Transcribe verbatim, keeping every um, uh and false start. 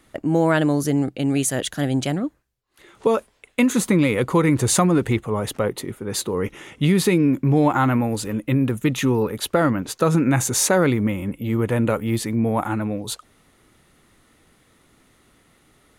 more animals in, in research kind of in general? Well, interestingly, according to some of the people I spoke to for this story, using more animals in individual experiments doesn't necessarily mean you would end up using more animals